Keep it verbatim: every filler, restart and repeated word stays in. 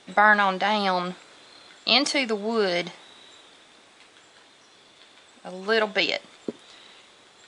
burn on down into the wood a little bit.